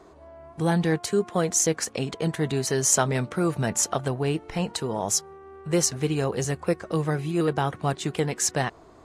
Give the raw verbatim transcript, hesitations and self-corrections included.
Blender two point six eight introduces some improvements of the weight paint tools. This video is a quick overview about what you can expect.